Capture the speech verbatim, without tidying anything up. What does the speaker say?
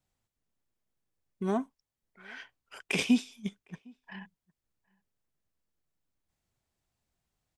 ¿No? Ok.